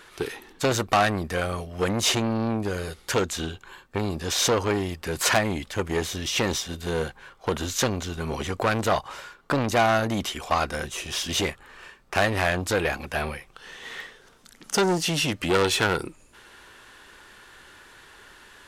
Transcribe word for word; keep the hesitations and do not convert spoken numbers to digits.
对，这是把你的文青的特质跟你的社会的参与，特别是现实的或者是政治的某些关照，更加立体化的去实现。谈一谈这两个单位。战争机器比较像